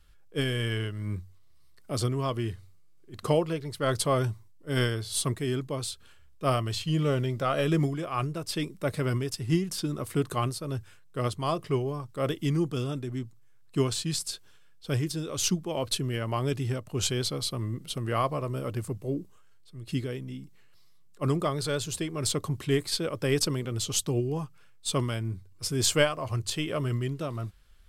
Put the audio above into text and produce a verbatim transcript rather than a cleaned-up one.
Øh, altså nu har vi et kortlægningsværktøj, øh, som kan hjælpe os. Der er machine learning, der er alle mulige andre ting, der kan være med til hele tiden at flytte grænserne, gøre os meget klogere, gøre det endnu bedre, end det vi gjorde sidst. Så hele tiden at superoptimere mange af de her processer, som, som vi arbejder med, og det forbrug, som vi kigger ind i. Og nogle gange så er systemerne så komplekse, og datamængderne så store, så man, altså det er svært at håndtere, med mindre man